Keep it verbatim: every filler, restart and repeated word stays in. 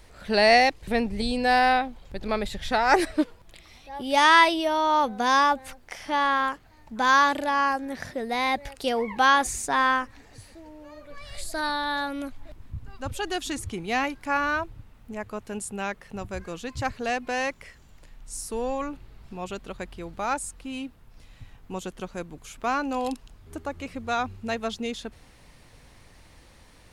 Chleb, wędlina, my tu mamy jeszcze chrzan. Jajo, babka, baran, chleb, kiełbasa, chrzan. No przede wszystkim jajka, jako ten znak nowego życia, chlebek, sól, może trochę kiełbaski, może trochę bukszpanu. To takie chyba najważniejsze.